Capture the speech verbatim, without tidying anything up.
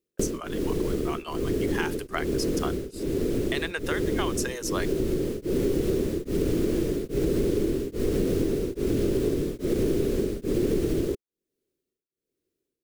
somebody walk away without knowing, like, you have to practice a ton. And then the third thing I would say is, like,